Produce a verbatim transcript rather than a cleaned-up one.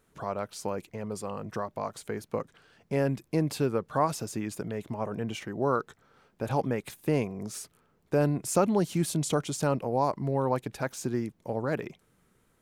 products like Amazon, Dropbox, Facebook, and into the processes that make modern industry work, that help make things, then suddenly Houston starts to sound a lot more like a tech city already.